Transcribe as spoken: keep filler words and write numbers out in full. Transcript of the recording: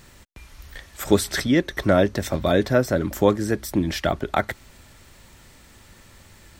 Frustriert knallt der Verwalter seinem Vorgesetzten den Stapel Akten